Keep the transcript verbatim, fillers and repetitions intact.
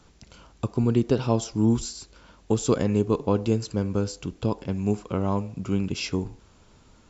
accommodated house rules also enable audience members to talk and move around during the show